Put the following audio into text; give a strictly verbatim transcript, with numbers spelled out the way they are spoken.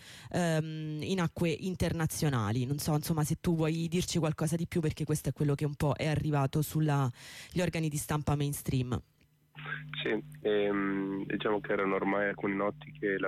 ehm, in acque internazionali. Non so insomma se tu vuoi dirci qualcosa di più, perché questo è quello che un po' è arrivato sugli organi di stampa mainstream. Sì, ehm, diciamo che erano ormai alcune notti che la